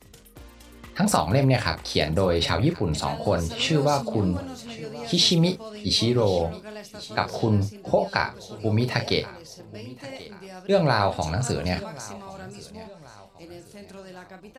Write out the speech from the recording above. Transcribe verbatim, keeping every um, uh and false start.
ทั้งสองเล่มเนี่ยครับเขียนโดยชาวญี่ปุ่นสองคนชื่อว่าคุณคิชิมิอิชิโร่กับคุณโคกะอุมิทาเกะเรื่องราวของหนังสือเนี่ย